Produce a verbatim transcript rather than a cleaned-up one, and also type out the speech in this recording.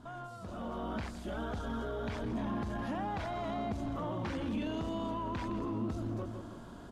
Hey, only you.